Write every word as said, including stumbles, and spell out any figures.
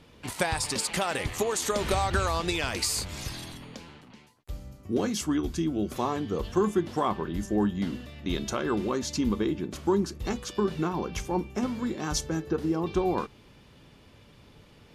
Fastest cutting four-stroke auger on the ice. Weiss Realty will find the perfect property for you. The entire Weiss team of agents brings expert knowledge from every aspect of the outdoors.